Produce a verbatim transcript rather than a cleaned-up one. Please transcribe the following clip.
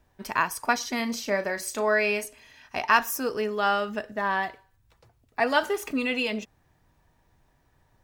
to ask questions, share their stories. I absolutely love that. I love this community and